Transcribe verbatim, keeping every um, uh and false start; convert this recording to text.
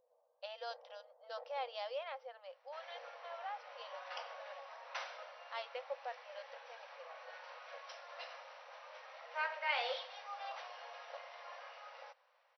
El otro, no quedaría bien hacerme uno en un brazo y el otro en un brazo. Ahí te compartí el otro que me quiero hacer. ¿Sabes ahí?